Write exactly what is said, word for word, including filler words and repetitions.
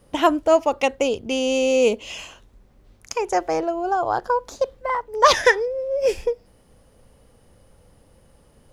ทำตัวปกติดีใครจะไปรู้หรอว่าเขาคิดแบบนั้น